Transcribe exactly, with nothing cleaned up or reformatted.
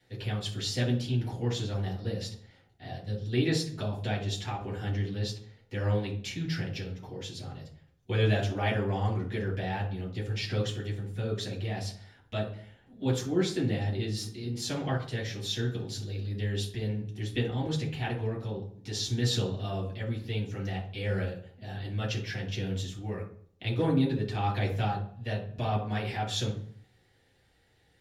accounts for seventeen courses on that list. Uh, the latest Golf Digest Top one hundred list, there are only two Trent Jones courses on it. Whether that's right or wrong or good or bad, you know, different strokes for different folks, I guess. But what's worse than that is in some architectural circles lately, there's been there's been almost a categorical dismissal of everything from that era uh, and much of Trent Jones's work. And going into the talk, I thought that Bob might have some